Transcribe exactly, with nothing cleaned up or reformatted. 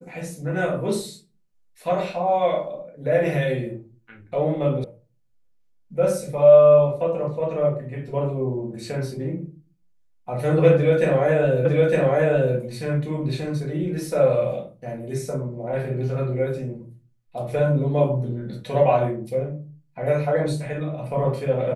بحس ان انا بص فرحه لا نهائيه مم. اول ما البس. بس ففتره بفتره جبت برضو بلايستيشن ثلاثة. عارفين لغايه دلوقتي انا معايا دلوقتي انا معايا بلايستيشن اتنين بلايستيشن ثلاثة لسه. يعني لسه معايا في البيت لغايه دلوقتي. عارفين اللي هم بالتراب عليهم، فاهم؟ حاجات حاجه مستحيل افرط فيها.